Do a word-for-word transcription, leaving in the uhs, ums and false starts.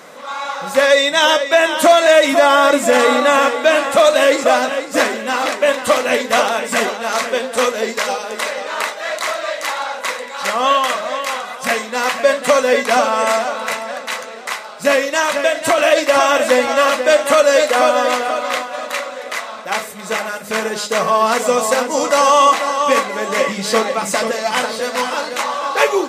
زینب بنت لیدر زینب بنت لیدر زینب بنت لیدر زینب بنت لیدر زینب بنت لیدر زینب بنت لیدر زینب بنت لیدر دست میزنن فرشته ها از آسمونا ولوله ای شد وسط عرش معلا بگو